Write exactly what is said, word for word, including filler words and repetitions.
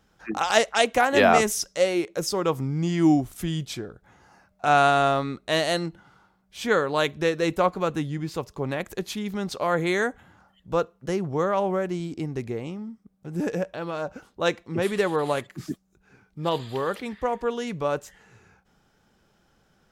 I, I kind of yeah. miss a, a sort of new feature. Um, and, and sure, like they, they talk about the Ubisoft Connect achievements are here, but they were already in the game. Like maybe they were like not working properly, but